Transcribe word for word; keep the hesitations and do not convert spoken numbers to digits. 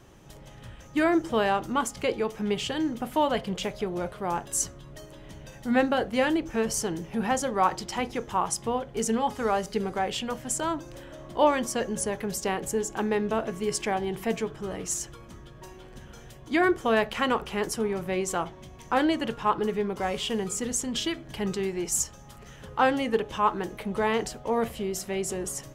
Your employer must get your permission before they can check your work rights. Remember, the only person who has a right to take your passport is an authorised immigration officer, or in certain circumstances, a member of the Australian Federal Police. Your employer cannot cancel your visa. Only the Department of Immigration and Citizenship can do this. Only the department can grant or refuse visas.